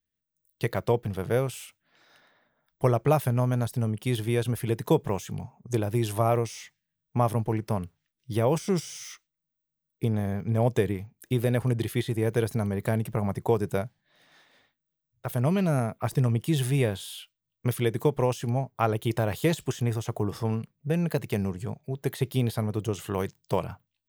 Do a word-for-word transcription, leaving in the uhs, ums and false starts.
Και κατόπιν βεβαίως πολλαπλά φαινόμενα αστυνομικής βίας με φιλετικό πρόσημο, δηλαδή εις βάρος μαύρων πολιτών. Για όσους είναι νεότεροι ή δεν έχουν εντρυφήσει ιδιαίτερα στην αμερικάνικη πραγματικότητα, τα φαινόμενα αστυνομικής βίας με φιλετικό πρόσημο, αλλά και οι ταραχές που συνήθως ακολουθούν, δεν είναι κάτι καινούριο, ούτε ξεκίνησαν με τον George Floyd τώρα.